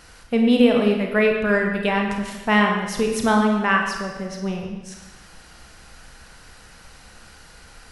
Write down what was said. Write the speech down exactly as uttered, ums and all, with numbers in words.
Immediately the great bird began to fan the sweet-smelling mass with his wings.